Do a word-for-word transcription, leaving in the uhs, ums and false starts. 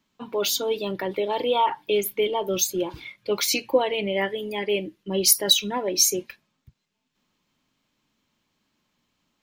Pozoian kaltegarria ez dela dosia, toxikoaren eraginaren maiztasuna baizik.